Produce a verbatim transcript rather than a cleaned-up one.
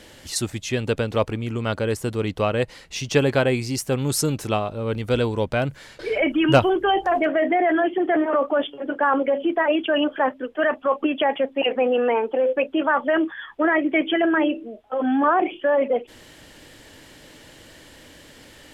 suficiente pentru a primi lumea care este doritoare și cele care există nu sunt la nivel european. Din da. punctul ăsta de vedere, noi suntem norocoși pentru că am găsit aici o infrastructură propice acestui eveniment. Respectiv avem una dintre cele mai mari săli de